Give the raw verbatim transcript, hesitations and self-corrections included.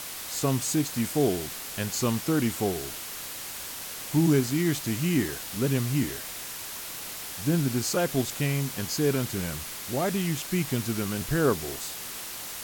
some sixty-fold, and some thirty-fold. Who has ears to hear, let him hear. Then the disciples came and said unto him, Why do you speak unto them in parables?